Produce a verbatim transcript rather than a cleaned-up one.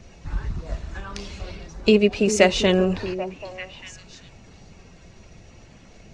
E V P session.